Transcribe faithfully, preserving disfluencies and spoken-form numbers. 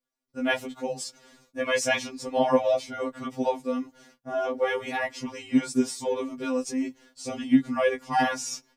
the method calls in my session tomorrow. I'll show a couple of them uh, where we actually use this sort of ability so that you can write a class